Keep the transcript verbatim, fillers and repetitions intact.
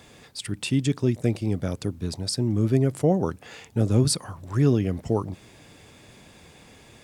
strategically thinking about their business and moving it forward. You know, those are really important.